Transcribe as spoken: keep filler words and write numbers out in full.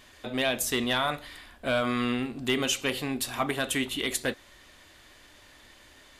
Mehr als zehn Jahren. Ähm, dementsprechend habe ich natürlich die Expertise.